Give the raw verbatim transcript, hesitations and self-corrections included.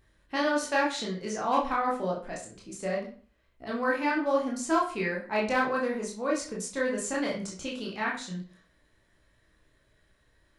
Hanno's faction is all-powerful at present, he said, and were Hannibal himself here, I doubt whether his voice could stir the Senate into taking action.